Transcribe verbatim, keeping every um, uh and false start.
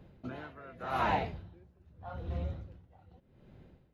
never die.